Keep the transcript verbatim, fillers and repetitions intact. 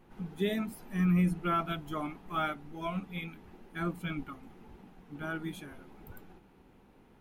James and his brother John were born in Alfreton, Derbyshire.